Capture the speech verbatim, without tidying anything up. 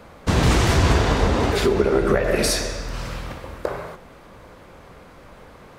You're gonna regret this.